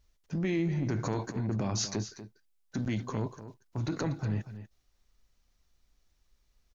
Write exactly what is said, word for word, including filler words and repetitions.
To be the cock in the basket, to be cock of the company.